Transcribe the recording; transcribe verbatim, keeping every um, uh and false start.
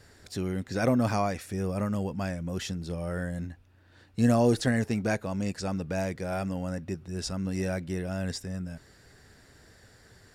to her because I don't know how I feel. I don't know what my emotions are. And, you know, I always turn everything back on me because I'm the bad guy. I'm the one that did this. I'm the, yeah, I get it. I understand that.